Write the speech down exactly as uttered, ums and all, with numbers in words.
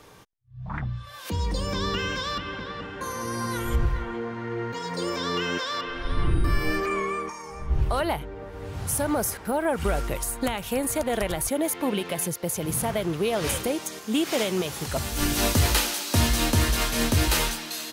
Hola, somos Horror Brokers, la agencia de relaciones públicas especializada en real estate, líder en México.